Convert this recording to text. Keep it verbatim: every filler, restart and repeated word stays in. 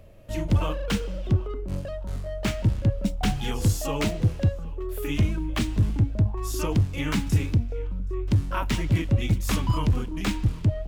You up, your soul feel so empty. I think it needs some company.